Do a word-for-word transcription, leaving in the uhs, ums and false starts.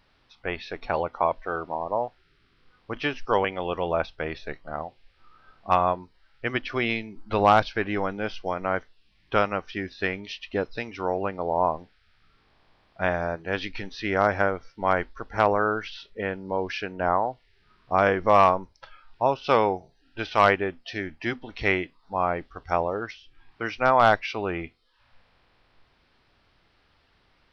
basic helicopter model, which is growing a little less basic now. Um, in between the last video and this one, I've done a few things to get things rolling along. And as you can see, I have my propellers in motion now. I've um, also decided to duplicate my propellers. There's now actually